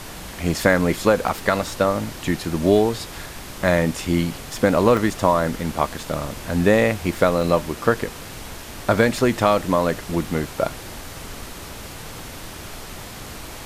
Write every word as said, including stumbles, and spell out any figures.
His family fled Afghanistan due to the wars, and he spent a lot of his time in Pakistan, and there he fell in love with cricket. Eventually Taj Malik would move back.